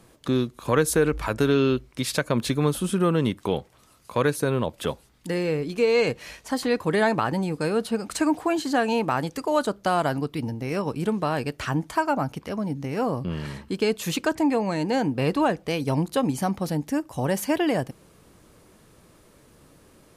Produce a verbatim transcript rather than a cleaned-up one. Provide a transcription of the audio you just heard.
그 거래세를 받기 시작하면 지금은 수수료는 있고 거래세는 없죠. 네, 이게 사실 거래량이 많은 이유가요. 최근, 최근 코인 시장이 많이 뜨거워졌다라는 것도 있는데요. 이른바 이게 단타가 많기 때문인데요. 음. 이게 주식 같은 경우에는 매도할 때 영 점 이삼 퍼센트 거래세를 내야 됩니다.